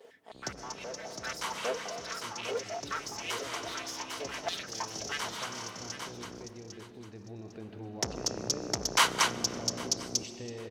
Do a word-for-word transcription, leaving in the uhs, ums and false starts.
destul de bună pentru acest nivel. Niște